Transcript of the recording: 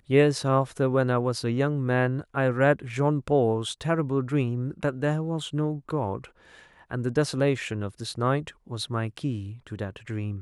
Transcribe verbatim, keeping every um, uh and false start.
Years after, when I was a young man, I read Jean Paul's terrible dream that there was no God, and the desolation of this night was my key to that dream.